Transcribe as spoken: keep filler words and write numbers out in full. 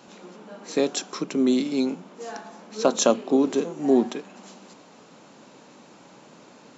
That put me in such a good mood.